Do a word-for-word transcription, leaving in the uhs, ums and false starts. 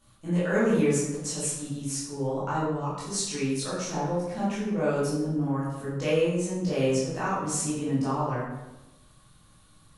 In the early years at the Tuskegee School, I walked the streets or traveled country roads in the North for days and days without receiving a dollar.